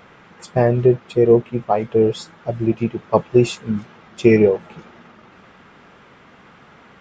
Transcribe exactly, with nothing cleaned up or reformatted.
expanded Cherokee writers' ability to publish in Cherokee.